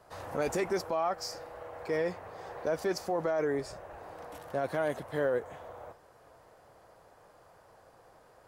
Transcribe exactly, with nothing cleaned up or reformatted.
I'm gonna take this box, okay? That fits four batteries. Now kind of compare it.